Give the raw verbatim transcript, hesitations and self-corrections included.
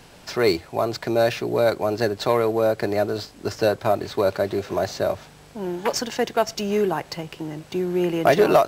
Three. One's commercial work, one's editorial work, and the other's the third party's work I do for myself. Mm. What sort of photographs do you like taking then? Do you really enjoy? I do a lot